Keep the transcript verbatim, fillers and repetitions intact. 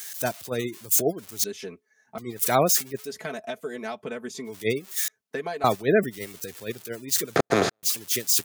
that play the forward position. I mean, if Dallas can get this kind of effort and output every single game, they might not win every game that they play, but they're at least going to have a chance to